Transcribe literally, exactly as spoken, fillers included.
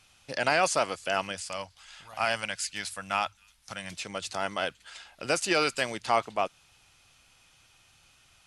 And I also have a family, so right. I have an excuse for not putting in too much time. I, that's the other thing we talk about